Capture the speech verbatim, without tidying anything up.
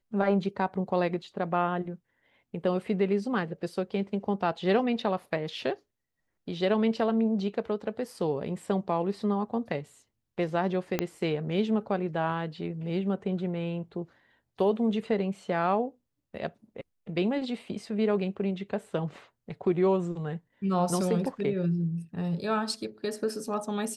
vai indicar para um colega de trabalho. Então, eu fidelizo mais. A pessoa que entra em contato, geralmente ela fecha e geralmente ela me indica para outra pessoa. Em São Paulo, isso não acontece. Apesar de oferecer a mesma qualidade, mesmo atendimento, todo um diferencial, é, é bem mais difícil vir alguém por indicação. É curioso, né? Não Nossa, sei muito por quê. curioso. É, eu acho que porque as pessoas elas são mais